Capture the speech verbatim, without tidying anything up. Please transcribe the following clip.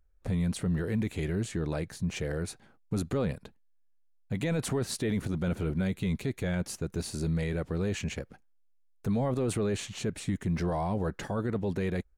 opinions from your indicators, your likes and shares, was brilliant. Again, it's worth stating for the benefit of Nike and Kit Kats that this is a made-up relationship. The more of those relationships you can draw where targetable data